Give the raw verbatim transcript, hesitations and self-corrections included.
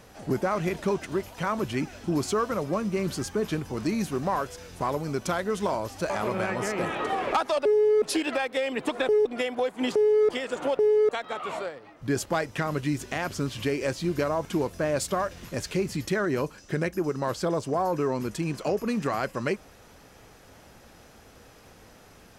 without head coach Rick Comegy, who was serving a one-game suspension for these remarks following the Tigers' loss to Alabama State. I thought they cheated that game. They took that game away from these kids. That's what I got to say. Despite Comegy's absence, J S U got off to a fast start as Casey Terrio connected with Marcellus Wilder on the team's opening drive from eight.